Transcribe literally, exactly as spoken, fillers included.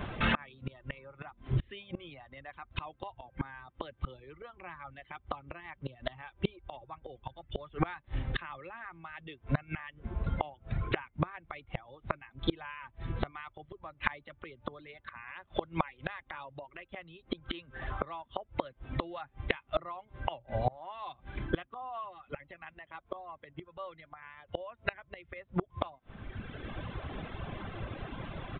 ไทยเนี่ยในระดับซีเนียร์เนี่ยนะครับเขาก็ออกมาเปิดเผยเรื่องราวนะครับตอนแรกเนี่ยนะฮะพี่อ๋อวังโอ่งเขาก็โพสต์ว่าข่าวล่ามาดึกนานๆออกจากบ้านไปแถวสนามกีฬาสมาคมฟุตบอลไทยจะเปลี่ยนตัวเลขาคนใหม่หน้าเก่าบอกได้แค่นี้จริงๆรอเขาเปิดตัวจะร้องอ๋อแล้วก็หลังจากนั้นนะครับก็เป็นพี่บับเบิ้ลเนี่ยมาโพสต์นะครับใน Facebook ต่อ